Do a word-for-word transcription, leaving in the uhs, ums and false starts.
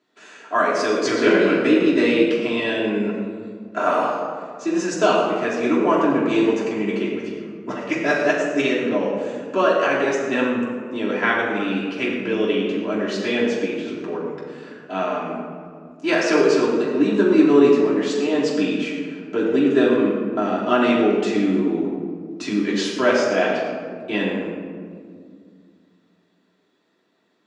All right, so, so exactly. maybe, maybe they can, uh, see, this is tough because you don't want them to be able to communicate with you. Like, that, that's the end goal. But I guess them, you know, having the capability to understand speech is important. Um, yeah, so, so leave them the ability to understand speech, but leave them uh, unable to, to express that in